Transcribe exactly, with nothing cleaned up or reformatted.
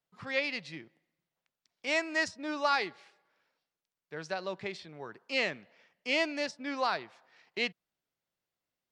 created you. In this new life, there's that location word, in. In this new life, it